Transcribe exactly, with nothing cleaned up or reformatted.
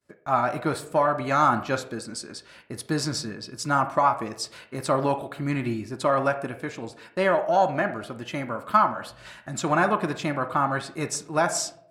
Uh, it goes far beyond just businesses. It's businesses, it's nonprofits, it's our local communities, it's our elected officials. They are all members of the Chamber of Commerce. And so when I look at the Chamber of Commerce, it's less